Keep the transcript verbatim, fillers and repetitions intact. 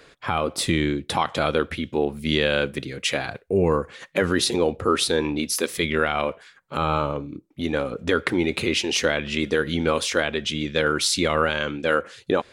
how to talk to other people via video chat, or every single person needs to figure out, um, you know, their communication strategy, their email strategy, their C R M, their, you know,